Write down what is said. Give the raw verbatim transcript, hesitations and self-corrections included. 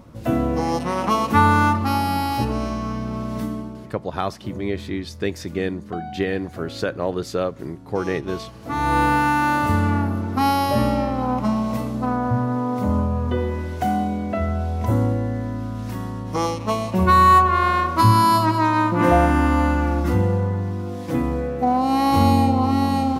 A couple of housekeeping issues. Thanks again for Jen for setting all this up and coordinating this.